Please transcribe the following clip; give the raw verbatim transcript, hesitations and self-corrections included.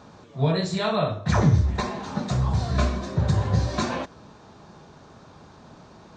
What is the other?